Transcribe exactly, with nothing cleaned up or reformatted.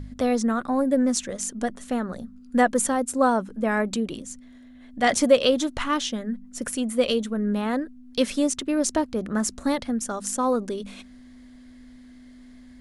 there is not only the mistress, but the family, that besides love there are duties, that to the age of passion succeeds the age when man, if he is to be respected, must plant himself solidly